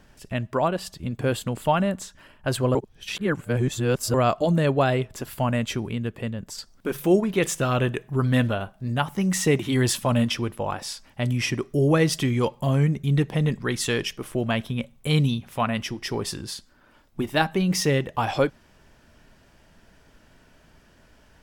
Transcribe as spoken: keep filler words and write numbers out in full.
and brightest in personal finance, as well as who are on their way to financial independence. Before we get started, remember, nothing said here is financial advice, and you should always do your own independent research before making any financial choices. With that being said, I hope